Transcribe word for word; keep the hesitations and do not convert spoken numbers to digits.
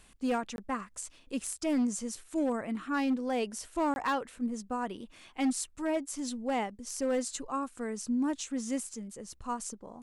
The otter backs, extends his fore and hind legs far out from his body, and spreads his web so as to offer as much resistance as possible.